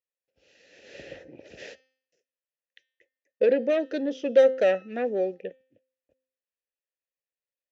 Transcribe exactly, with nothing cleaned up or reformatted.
Рыбалка на судака на Волге.